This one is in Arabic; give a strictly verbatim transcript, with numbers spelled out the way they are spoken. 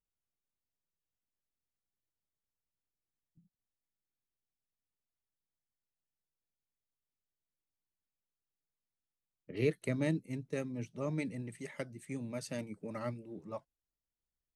غير كمان انت مش ضامن ان في حد فيهم مثلا يكون عنده لقب.